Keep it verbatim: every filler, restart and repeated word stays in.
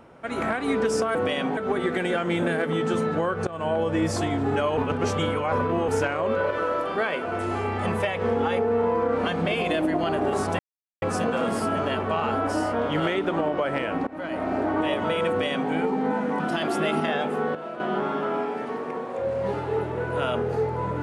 How do you, how do you decide, man, what you're gonna? I mean, have you just worked on all of these so you know the machine will sound? Right. In fact, I I made every one of the sticks in those in that box. You um, made them all by hand. Right. They are made of bamboo. Sometimes they have. Um,